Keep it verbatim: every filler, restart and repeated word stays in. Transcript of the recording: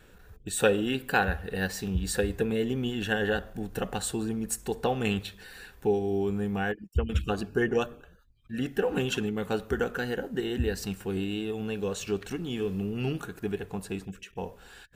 Isso aí, cara, é assim, isso aí também é limite, já, já ultrapassou os limites totalmente. Pô, o Neymar literalmente quase perdeu a... Literalmente, o Neymar quase perdeu a carreira dele, assim, foi um negócio de outro nível. Nu- Nunca que deveria acontecer isso no futebol.